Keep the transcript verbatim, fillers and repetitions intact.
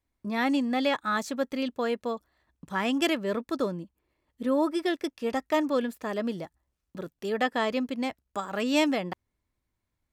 ഞാൻ ഇന്നലെ ആശുപത്രിയിൽ പോയപ്പോ ഭയങ്കര വെറുപ്പ് തോന്നി. രോഗികൾക്ക് കിടക്കാൻ പോലും സ്ഥലമില്ല, വൃത്തിയുടെ കാര്യം പിന്നെ പറയേം വേണ്ട.